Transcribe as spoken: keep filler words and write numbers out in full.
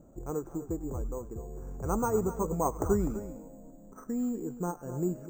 Under two fifty, like, don't get it. And I'm not even talking about Creed. Creed is not a niche